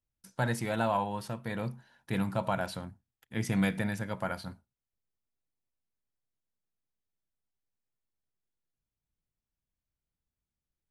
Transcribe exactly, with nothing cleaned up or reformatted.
parecido a la babosa, pero tiene un caparazón. Y se mete en ese caparazón.